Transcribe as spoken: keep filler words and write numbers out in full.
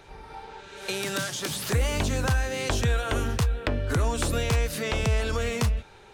И наши встречи до вечера, грустные фильмы.